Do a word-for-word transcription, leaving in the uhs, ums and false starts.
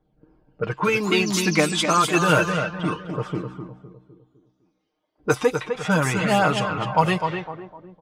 But a queen needs to get started early to look for food. The thick, furry hairs on her body